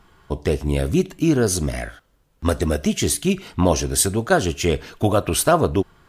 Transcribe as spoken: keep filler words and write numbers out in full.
от техния вид и размер. Математически може да се докаже, че когато става дума